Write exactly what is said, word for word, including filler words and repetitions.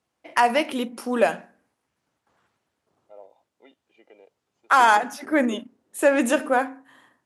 Avec les poules. Alors, oui, je connais. C'est ce que Ah, tu connais. Ça veut dire quoi?